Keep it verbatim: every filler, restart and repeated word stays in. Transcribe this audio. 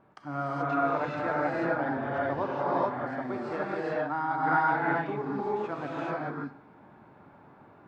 Очень характерное вот, вот, событие на грани, посвященное